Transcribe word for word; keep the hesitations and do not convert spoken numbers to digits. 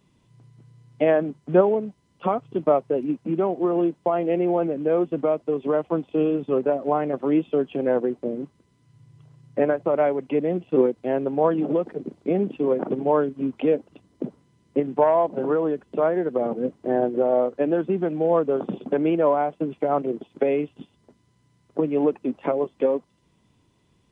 And no one talks about that. You, you don't really find anyone that knows about those references or that line of research and everything. And I thought I would get into it. And the more you look into it, the more you get involved and really excited about it. And uh, and there's even more. There's amino acids found in space when you look through telescopes.